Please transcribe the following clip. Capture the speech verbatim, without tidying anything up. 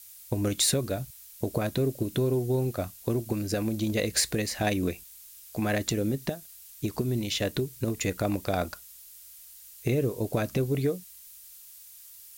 Omuri Kisoga okwata oruguuto oru rwonka orukugumizamu Jinja Express Highway kumara kilomita ikumi n'ishatu n'obucweka mukaaga. Reero okwate buryo